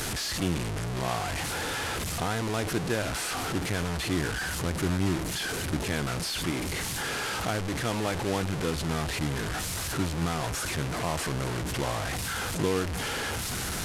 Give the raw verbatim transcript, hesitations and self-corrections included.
scheme and lie. I am like the deaf, who cannot hear, like the mute, who cannot speak. I have become like one who does not hear, whose mouth can offer no reply. Lord,